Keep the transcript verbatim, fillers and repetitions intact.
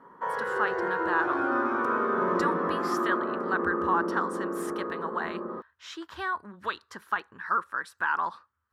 to fight in a battle. Don't be silly, Leopard Paw tells him, skipping away. She can't wait to fight in her first battle.